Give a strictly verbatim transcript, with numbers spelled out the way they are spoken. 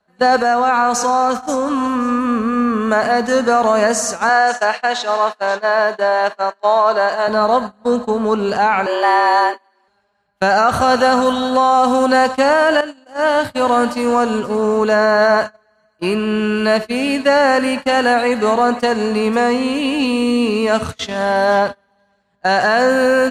كذب وعصى ثم أدبر يسعى فحشر فنادى فقال أنا ربكم الأعلى فأخذه الله نكال الآخرة والأولى إن في ذلك لعبرة لمن يخشى. أأنت